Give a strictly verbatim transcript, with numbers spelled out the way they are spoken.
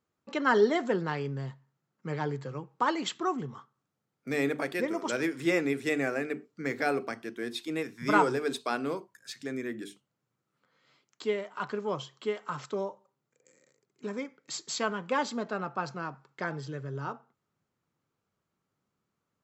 και ένα level να είναι μεγαλύτερο, πάλι έχεις πρόβλημα. Ναι, είναι πακέτο. Είναι όπως... Δηλαδή βγαίνει, βγαίνει, αλλά είναι μεγάλο πακέτο έτσι και είναι δύο Μπράβο. levels πάνω σε κλενιρέγγες. Και ακριβώς. Και αυτό, δηλαδή, σε αναγκάζει μετά να πας να κάνεις level up